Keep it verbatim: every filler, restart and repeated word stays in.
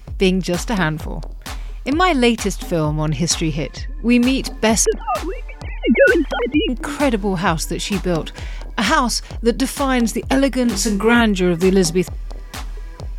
being just a handful. In my latest film on History Hit, we meet Bess' incredible house that she built, a house that defines the elegance and grandeur of the Elizabethan